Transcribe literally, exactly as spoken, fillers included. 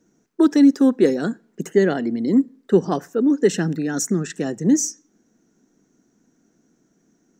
Botanitopya'ya, bitkiler aleminin tuhaf ve muhteşem dünyasına hoş geldiniz.